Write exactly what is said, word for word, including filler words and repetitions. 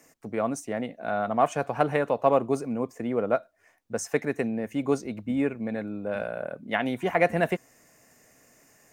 to be honest يعني آه انا ما اعرفش هل هي تعتبر جزء من ويب ثري ولا لا، بس فكره ان في جزء كبير من ال يعني في حاجات هنا في